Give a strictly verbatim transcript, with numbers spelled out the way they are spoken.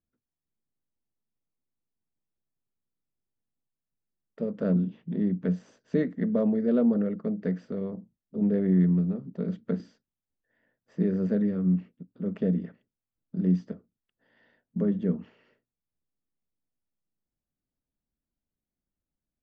Total. Y pues sí, que va muy de la mano el contexto donde vivimos, ¿no? Entonces, pues sí, eso sería mm, lo que haría. Listo. Voy yo.